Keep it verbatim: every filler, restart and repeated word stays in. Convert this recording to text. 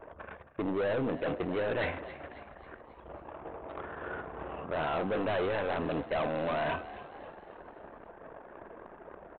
kinh giới, mình trồng kinh giới đây. Và ở bên đây là mình trồng